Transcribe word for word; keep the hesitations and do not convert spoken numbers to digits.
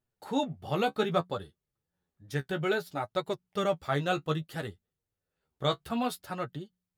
ଖୁବ୍ ଭଲ କରିବା ପରେ, ଯେତେବେଳେ ସ୍ନାତକୋତ୍ତର ଫାଇନାଲ ପରୀକ୍ଷାରେ ପ୍ରଥମ ସ୍ଥାନଟି